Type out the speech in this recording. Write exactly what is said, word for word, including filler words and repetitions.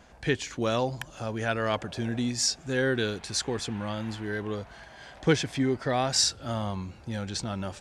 pitched well. Uh, we had our opportunities there to, to score some runs. We were able to push a few across, um, you know, just not enough